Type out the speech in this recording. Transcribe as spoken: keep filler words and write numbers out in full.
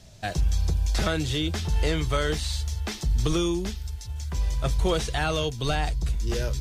Tunji, Inverse, Blue, of course, Aloe Black. Yep.